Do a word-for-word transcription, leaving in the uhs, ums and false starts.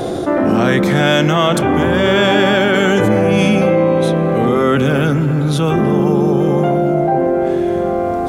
I cannot bear these burdens alone.